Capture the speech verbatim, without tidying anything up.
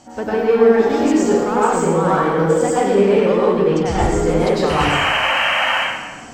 but they were accused of crossing the line on the second day of opening test in Edgewise.